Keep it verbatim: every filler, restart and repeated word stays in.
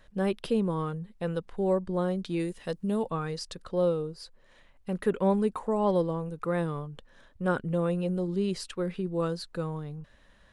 Night came on, and the poor blind youth had no eyes to close, and could only crawl along the ground, not knowing in the least where he was going.